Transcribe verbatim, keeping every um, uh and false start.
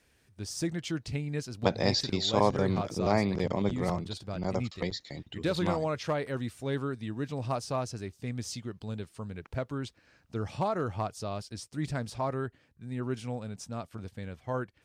The signature tanginess is what but makes as he it a saw them hot sauce lying there on the ground, just about another anything. Phrase came to You're definitely going to want to try every flavor. The original hot sauce has a famous secret blend of fermented peppers. Their hotter hot sauce is three times hotter than the original, and it's not for the faint of heart.